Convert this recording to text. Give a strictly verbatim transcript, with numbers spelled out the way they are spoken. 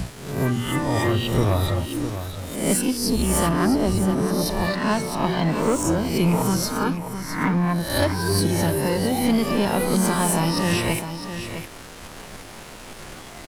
und auch als Berater. Es gibt zu dieser Langversion unseres Podcasts auch eine Kurse, den Kursfach. Manuskripte zu dieser Folge findet ihr auf unserer Seite Spektrum.